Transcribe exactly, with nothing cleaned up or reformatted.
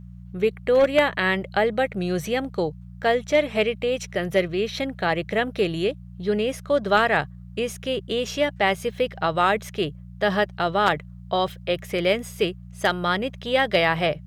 Victoria and Albert museum को culture heritage conservation कार्यक्रम के लिए यूनेस्को द्वारा इसके एशिया पैसिफिक अवार्ड्स के तहत अवार्ड ऑफ़ एक्सीलेंस से सम्मानित किया गया है।